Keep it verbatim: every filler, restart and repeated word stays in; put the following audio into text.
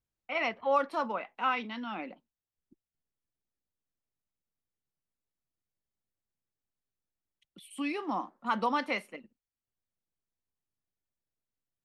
Evet, orta boy. Aynen öyle. Suyu mu? Ha, domatesleri.